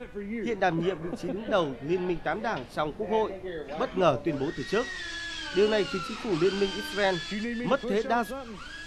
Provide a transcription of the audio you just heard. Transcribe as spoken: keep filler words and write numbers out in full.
hiện đảm nhiệm vị trí đứng đầu Liên minh tám đảng trong Quốc hội, bất ngờ tuyên bố từ chức. Điều này khiến chính phủ Liên minh Israel mất thế đa